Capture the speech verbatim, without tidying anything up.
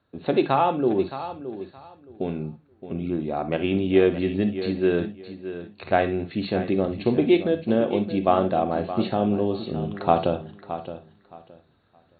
Völlig harmlos. Völlig harmlos. Und O'Neill, ja, Merini hier, wir sind diese, diese kleinen Viechern Dingern schon begegnet, ne? Und die waren damals nicht harmlos. Und Carter, Carter, Carter.